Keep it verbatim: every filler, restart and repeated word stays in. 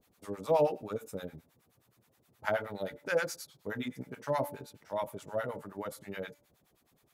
As a result, with a pattern like this, where do you think the trough is? The trough is right over the western United States.